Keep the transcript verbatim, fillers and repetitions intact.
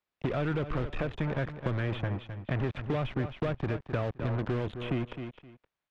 He uttered a protesting exclamation, and his flush reflected itself in the girl's cheek.